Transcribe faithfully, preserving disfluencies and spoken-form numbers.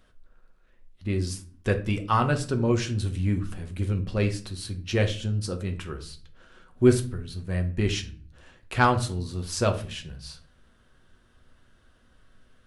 It is that the honest emotions of youth have given place to suggestions of interest, whispers of ambition, counsels of selfishness.